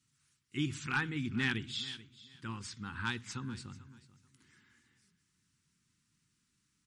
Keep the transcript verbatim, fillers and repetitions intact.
Ich freue mich närrisch, dass wir heute zusammen sind.